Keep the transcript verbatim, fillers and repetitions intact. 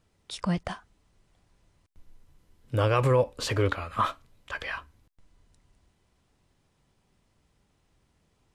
聞こえた。長風呂してくるからな、拓也。